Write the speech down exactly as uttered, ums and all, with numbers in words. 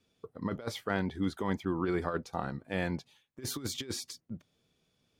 my best friend who was going through a really hard time. And this was just